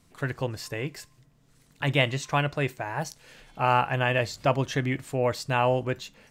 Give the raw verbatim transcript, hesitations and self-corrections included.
critical mistakes. Again, just trying to play fast. Uh, and I just double tribute for Snowell, which